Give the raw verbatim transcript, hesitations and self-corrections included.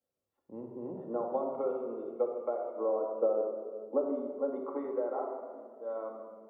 Mm-hmm. And not one person has got the facts right. So let me let me clear that up. And um,